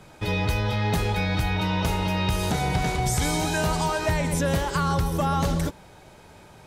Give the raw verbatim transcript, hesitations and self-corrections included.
Sooner or later I'll fall.